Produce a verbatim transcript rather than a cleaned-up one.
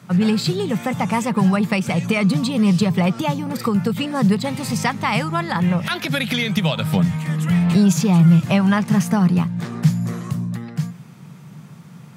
Scegli l'offerta casa con Wi-Fi sette, aggiungi Energia Flat e hai uno sconto fino a duecentosessanta euro all'anno. Anche per i clienti Vodafone. Insieme è un'altra storia.